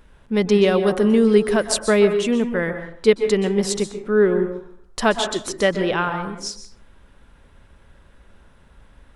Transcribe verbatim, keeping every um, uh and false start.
Medea, with a newly cut spray of juniper dipped in a mystic brew, touched its deadly eyes.